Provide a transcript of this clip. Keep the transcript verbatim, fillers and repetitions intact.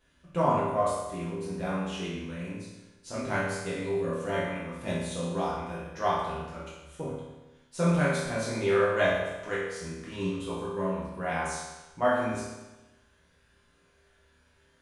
Drawn across the fields and down the shady lanes, sometimes getting over a fragment of a fence so rotten that it dropped at a touch of the foot, sometimes passing near a wreck of bricks and beams overgrown with grass, marking the